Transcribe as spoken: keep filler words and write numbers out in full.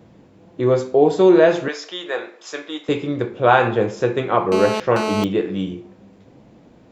It was also less risky than simply taking the plunge and setting up a restaurant immediately.